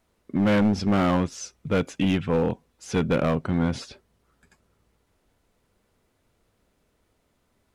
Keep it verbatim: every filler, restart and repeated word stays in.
"Men's mouths, that's evil," said the alchemist.